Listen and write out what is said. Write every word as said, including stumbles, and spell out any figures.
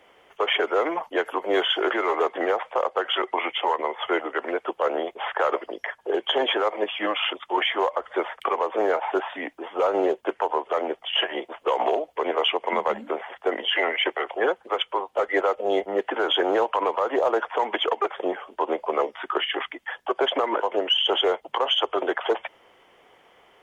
sto siedem, jak również Biuro Rady Miasta, a także użyczyła nam swojego gabinetu pani skarbnik. Część radnych już zgłosiła akces prowadzenia sesji zdalnie, typowo zdalnie, czyli z domu, ponieważ opanowali ten system i czują się pewnie, zaś pozostali radni nie tyle, że nie opanowali, ale chcą być obecni w budynku na ulicy Kościuszki. To też nam, powiem szczerze, upraszcza pewne kwestie.